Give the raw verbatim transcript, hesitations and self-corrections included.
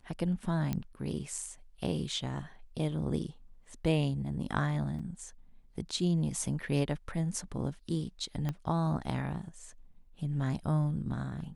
I can find Greece, Asia, Italy, Spain, and the islands, the genius and creative principle of each and of all eras, in my own mind.